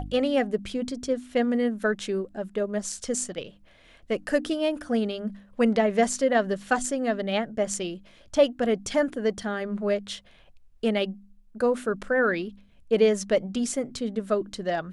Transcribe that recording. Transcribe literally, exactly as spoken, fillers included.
any of the putative feminine virtue of domesticity, that cooking and cleaning, when divested of the fussing of an Aunt Bessie, take but a tenth of the time which, in a Gopher Prairie, it is but decent to devote to them.